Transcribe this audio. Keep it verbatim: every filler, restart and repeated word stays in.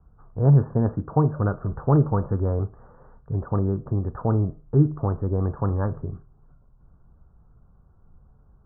And his fantasy points went up from twenty points a game in twenty eighteen to twenty-eight points a game in twenty nineteen.